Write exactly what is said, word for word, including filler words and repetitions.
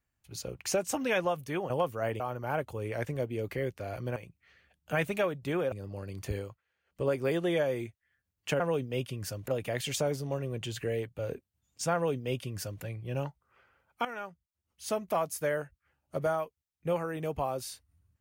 episode. Because that's something I love doing. I love writing automatically. I think I'd be okay with that. I mean, I, and I think I would do it in the morning too. But like lately, I try not really making something. Like exercise in the morning, which is great, but it's not really making something, you know? I don't know. Some thoughts there about No Hurry, No Pause.